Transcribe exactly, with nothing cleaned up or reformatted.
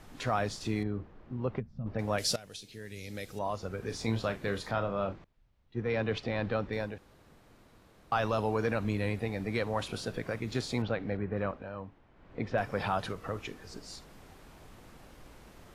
tries to look at something like cybersecurity and make laws of it, it seems like there's kind of a, do they understand, don't they understand, high level where they don't mean anything and they get more specific. Like, it just seems like maybe they don't know exactly how to approach it because it's